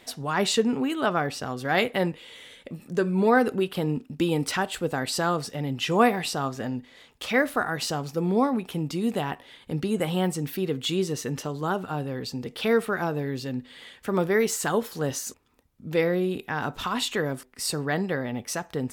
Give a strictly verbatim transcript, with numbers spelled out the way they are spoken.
Why shouldn't we love ourselves, right? And the more that we can be in touch with ourselves and enjoy ourselves and care for ourselves, the more we can do that and be the hands and feet of Jesus and to love others and to care for others, and from a very selfless, very uh, a posture of surrender and acceptance.